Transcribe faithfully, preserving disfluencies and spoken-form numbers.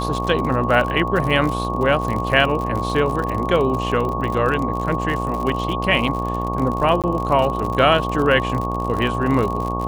The statement about Abraham's wealth in cattle and silver and gold show regarding the country from which he came and the probable cause of God's direction for his removal.